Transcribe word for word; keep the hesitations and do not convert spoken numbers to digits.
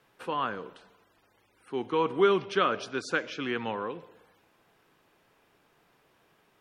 defiled. For God will judge the sexually immoral,